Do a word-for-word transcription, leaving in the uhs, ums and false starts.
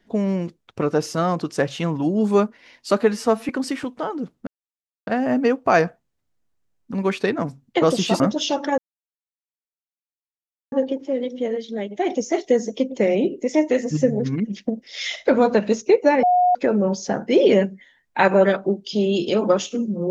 com proteção, tudo certinho, luva, só que eles só ficam se chutando. É, é meio paia. Não gostei, não. Eu Eu tô, assisti cho- eu só. tô chocada que tem Olimpíadas de lá. Tem, tem certeza que tem. Tem certeza que você não. Uhum. Eu vou até pesquisar, porque eu não sabia. Agora, o que eu gosto muito.